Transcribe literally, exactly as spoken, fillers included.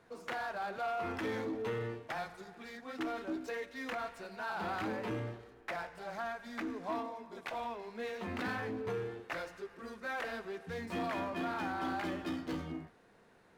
That I love you, have to plead with her to take you out tonight. Got to have you home before midnight, just to prove that everything's alright.